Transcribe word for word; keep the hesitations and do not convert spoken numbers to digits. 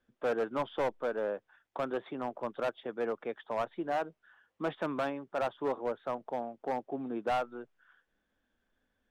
para, não só para quando assinam um contrato saber o que é que estão a assinar, mas também para a sua relação com, com a comunidade